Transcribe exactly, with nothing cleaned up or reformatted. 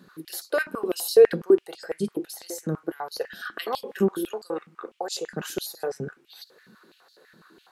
в десктопе у вас все это будет переходить непосредственно в браузер. Они друг с другом очень хорошо связаны.